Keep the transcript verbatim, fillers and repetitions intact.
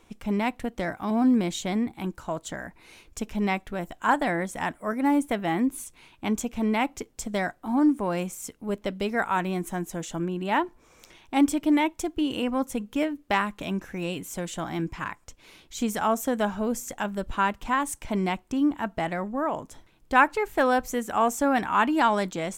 to connect with their own mission and culture, to connect with others at organized events, and to connect to their own voice with the bigger audience on social media, and to connect to be able to give back and create social impact. She's also the host of the podcast, Connecting a Better World. Doctor Phillips is also an audiologist